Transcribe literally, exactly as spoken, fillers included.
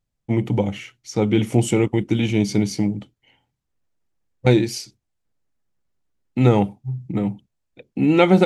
muito baixa, sabe? Ele funciona com inteligência nesse mundo. Mas, não, não. Na verdade,